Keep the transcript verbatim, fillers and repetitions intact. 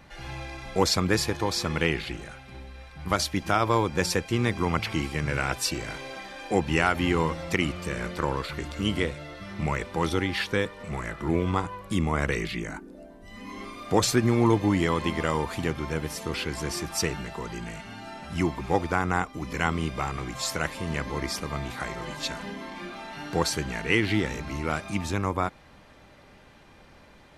osamdeset osam režija, vaspitavao desetine glumačkih generacija, objavio tri teatrološke knjige, Moje pozorište, Moja gluma i Moja režija. Posljednju ulogu je odigrao hiljadu devetsto šezdeset sedme. godine, Jug Bogdana u drami Banović Strahinja Borislava Mihajlovića. Posljednja režija je bila Ibsenova